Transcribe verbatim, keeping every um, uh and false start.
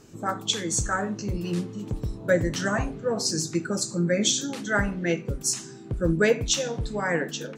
Manufacture is currently limited by the drying process because conventional drying methods, from wet gel to aerogel,